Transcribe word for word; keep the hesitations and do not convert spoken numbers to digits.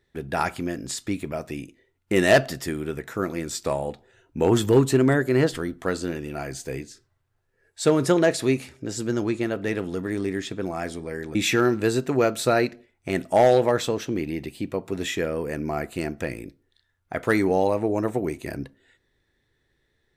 to document and speak about the ineptitude of the currently installed, most votes in American history, President of the United States. So until next week, this has been the Weekend Update of Liberty, Leadership, and Lives with Larry Lee. Be sure and visit the website and all of our social media to keep up with the show and my campaign. I pray you all have a wonderful weekend.